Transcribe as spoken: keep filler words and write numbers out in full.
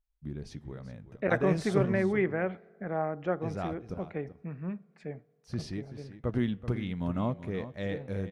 sicuramente. Era con Adesso Sigourney non so. Weaver? Era già con Esatto, Sigourney... Ok, esatto. mhm, sì. Sì, sì, Ok, va bene. proprio il primo, no? Che è eh,